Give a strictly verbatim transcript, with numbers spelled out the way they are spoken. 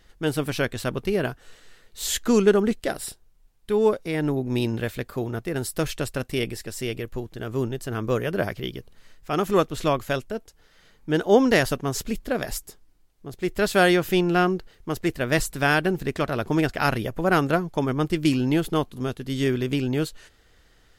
men som försöker sabotera. Skulle de lyckas, då är nog min reflektion att det är den största strategiska seger Putin har vunnit sedan han började det här kriget. För han har förlorat på slagfältet. Men om det är så att man splittrar väst, man splittrar Sverige och Finland, man splittrar västvärlden, för det är klart alla kommer ganska arga på varandra. Kommer man till Vilnius, NATO-mötet i juli i Vilnius,